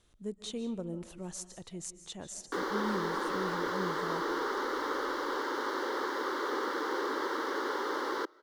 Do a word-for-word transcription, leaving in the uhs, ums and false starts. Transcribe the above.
The Chamberlain thrust at his chest and nearly threw him over.